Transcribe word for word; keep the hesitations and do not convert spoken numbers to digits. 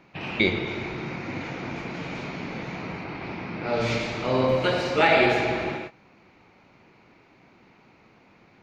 Okay. Um, our first prize is